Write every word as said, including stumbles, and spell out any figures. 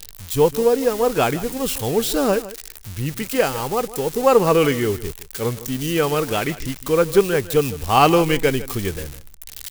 যতবারই আমার গাড়িতে কোনো সমস্যা হয়, ভিপিকে আমার ততবার ভালো লেগে ওঠে, কারণ তিনি আমার গাড়ি ঠিক করার জন্য একজন ভালো মেকানিক খুঁজে দেন।